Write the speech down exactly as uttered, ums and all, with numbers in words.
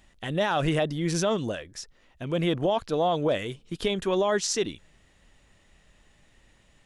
and now he had to use his own legs, and when he had walked a long way, he came to a large city.